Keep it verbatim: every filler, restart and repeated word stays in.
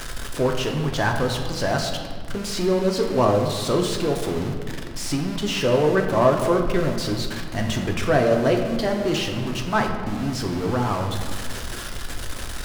Fortune, which Athos possessed, concealed as it was so skillfully, seemed to show a regard for appearances and to betray a latent ambition which might be easily aroused.